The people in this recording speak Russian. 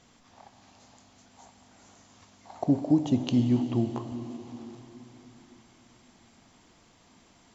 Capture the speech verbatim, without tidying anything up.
кукутики ютуб